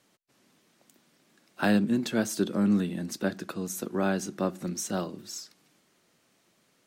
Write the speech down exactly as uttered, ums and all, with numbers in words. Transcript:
I am interested only in spectacles that rise above themselves.